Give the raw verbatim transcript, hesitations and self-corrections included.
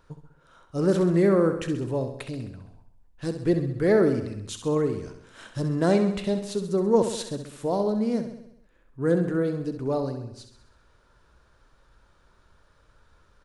a little nearer to the volcano, had been buried in scoria, and nine-tenths of the roofs had fallen in, rendering the dwellings